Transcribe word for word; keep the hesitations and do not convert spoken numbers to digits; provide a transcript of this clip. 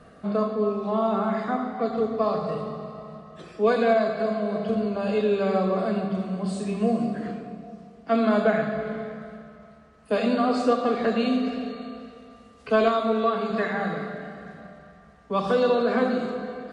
اتقوا الله حق تقاته ولا تموتن إلا وأنتم مسلمون. أما بعد، فإن أصدق الحديث كلام الله تعالى، وخير الهدي